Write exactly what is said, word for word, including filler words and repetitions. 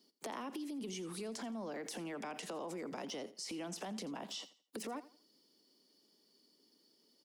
The app even gives you real-time alerts when you're about to go over your budget so you don't spend too much. With Rocket